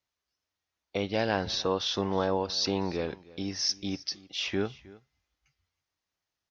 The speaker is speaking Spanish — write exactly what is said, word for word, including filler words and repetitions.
Ella lanzó su nuevo single "Is It True?